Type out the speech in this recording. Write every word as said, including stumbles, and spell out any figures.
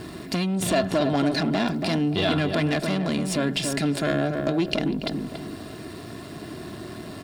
things that they'll want to come back and yeah. you know bring their families or just come for a weekend.